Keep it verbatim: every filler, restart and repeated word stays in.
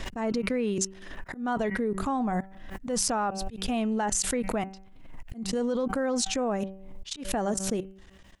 By degrees, her mother grew calmer, the sobs became less frequent, and to the little girl's joy, she fell asleep.